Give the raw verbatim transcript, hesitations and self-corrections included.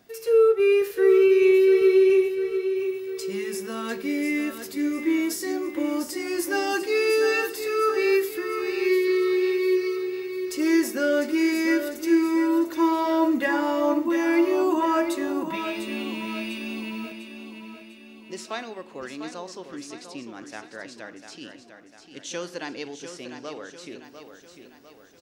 To be free, 'tis the gift to be simple, 'tis the gift to be free, 'tis the gift to come down where you are to be. This final recording is also from sixteen months after I started T. It shows that I'm able to sing lower too.